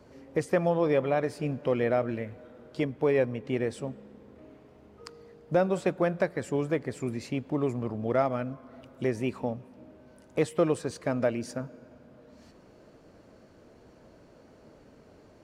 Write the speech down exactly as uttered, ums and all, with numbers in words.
Este modo de hablar es intolerable. ¿Quién puede admitir eso? Dándose cuenta Jesús de que sus discípulos murmuraban, les dijo: ¿esto los escandaliza?